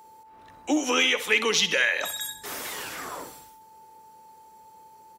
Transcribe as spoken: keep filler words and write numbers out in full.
Ouvrir frigogidaire.